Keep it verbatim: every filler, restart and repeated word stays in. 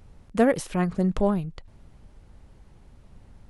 There is Franklin Point.